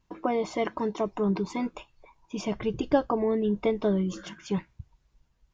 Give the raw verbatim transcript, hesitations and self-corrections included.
puede ser contraproducente si se critica como un intento de distracción.